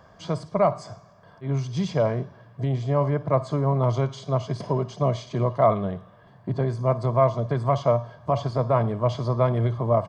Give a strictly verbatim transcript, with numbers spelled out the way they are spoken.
Przez pracę. Już dzisiaj więźniowie pracują na rzecz naszej społeczności lokalnej i to jest bardzo ważne. To jest wasza, wasze zadanie, wasze zadanie wychowawcze.